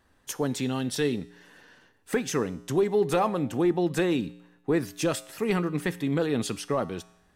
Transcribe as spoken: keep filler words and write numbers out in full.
twenty nineteen. Featuring Dweeble Dum and Dweeble D. With just three hundred fifty million subscribers,